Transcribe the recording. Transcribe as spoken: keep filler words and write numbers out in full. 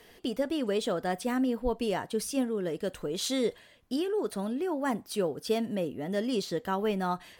比特币为首的加密货币啊，就陷入了一个颓势，一路从六万九千美元的历史高位呢，